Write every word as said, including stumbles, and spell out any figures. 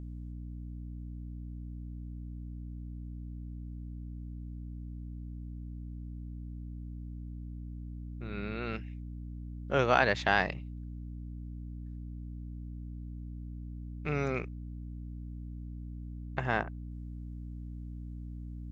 อืมเออก็อาจจะใช่อืมอ่ะฮะ